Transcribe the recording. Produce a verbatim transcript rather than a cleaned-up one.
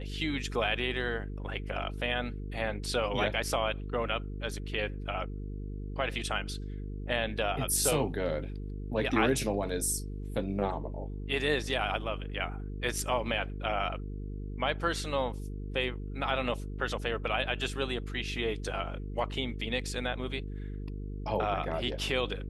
a huge Gladiator like uh, fan, and so yeah. like I saw it growing up as a kid uh, quite a few times, and uh, it's so, so good. Like yeah, the original I, one is phenomenal. It is, yeah, I love it. Yeah, it's oh man, uh, my personal favorite. I don't know if personal favorite, but I, I just really appreciate uh, Joaquin Phoenix in that movie. Oh my uh, god, he yeah. killed it.